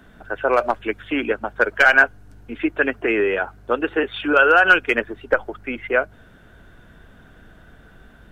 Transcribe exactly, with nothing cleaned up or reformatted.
hacerlas más flexibles, más cercanas. Insisto en esta idea, donde es el ciudadano el que necesita justicia,